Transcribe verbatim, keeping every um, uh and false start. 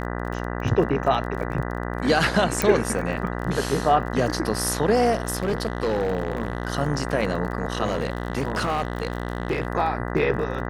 人でかってかね。いやそうですよね。いやでかって。いやちょっとそれそれちょっと感じたいな僕も肌で。でかって。でかデブって